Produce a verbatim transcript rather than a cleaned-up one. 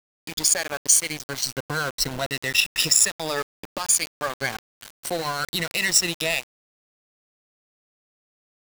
you just said about the cities versus the burbs and whether there should be a similar busing program for, you know, inner city gangs.